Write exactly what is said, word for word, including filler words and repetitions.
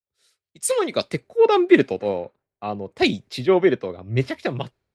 いつの間にか鉄鋼弾ベルトと、あの、対地上ベルトがめちゃくちゃま